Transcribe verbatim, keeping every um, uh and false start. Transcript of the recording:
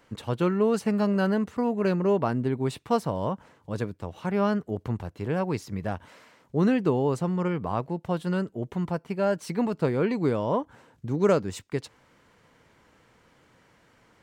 저절로 생각나는 프로그램으로 만들고 싶어서 어제부터 화려한 오픈 파티를 하고 있습니다. 오늘도 선물을 마구 퍼주는 오픈 파티가 지금부터 열리고요. 누구라도 쉽게